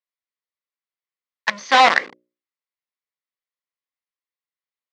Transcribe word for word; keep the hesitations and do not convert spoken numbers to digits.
I'm sorry.